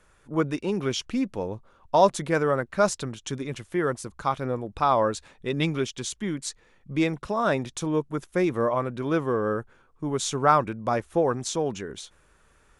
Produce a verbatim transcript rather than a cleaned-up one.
With the English people, altogether unaccustomed to the interference of continental powers in English disputes, be inclined to look with favor on a deliverer who was surrounded by foreign soldiers?